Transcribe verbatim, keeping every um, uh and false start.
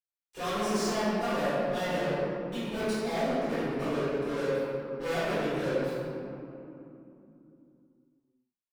Johnny said, Mother, Mother, we put everything for the good, wherever we go.